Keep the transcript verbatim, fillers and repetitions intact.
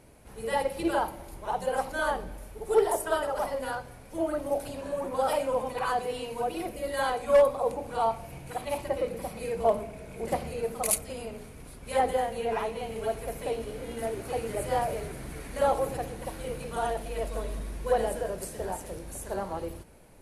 لذلك هبة وعبد الرحمن وكل أسمائنا وأهلنا هم المقيمون وغيرهم العابرين، وبإذن الله اليوم أو بكرة رح نحتفل بتحريرهم وتحرير فلسطين. يا داني العينين والكفين إن الخيل زائل، لا غرفة التحرير ما لقيتم ولا زرب السلاسل. السلام عليكم.